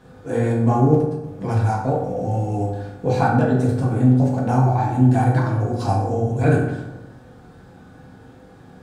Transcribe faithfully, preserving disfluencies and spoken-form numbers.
baabuur la raaco oo waxaa dhici jirta in qofka dhaawaca in gaari gacan lagu qaado oo galan